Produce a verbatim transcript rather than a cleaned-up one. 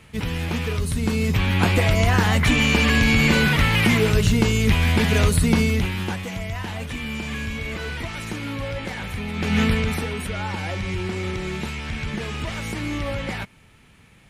Me trouxe até aqui, que hoje me trouxe até aqui. Eu posso olhar fundo nos seus olhos.